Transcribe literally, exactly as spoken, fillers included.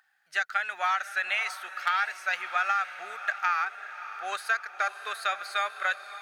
जखन वार्ष्णेय सुखाड़ सहिवला बूट आ पोषक तत्व सबसँ